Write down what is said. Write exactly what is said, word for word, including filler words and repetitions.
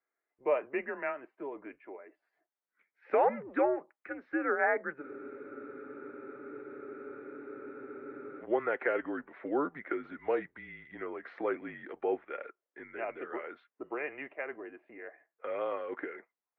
But Bigger Mountain is still a good choice. Some don't consider Hagrid's won that category before because it might be, you know, like slightly above that in, yeah, in their the, eyes. The brand new category this year. Ah, okay.